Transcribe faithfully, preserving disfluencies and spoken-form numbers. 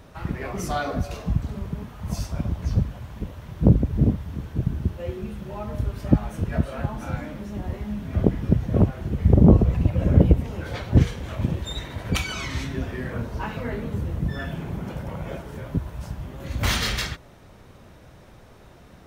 They got the silencer on. Silence. They use water for sound suppression also? Is that in? I hear it usually.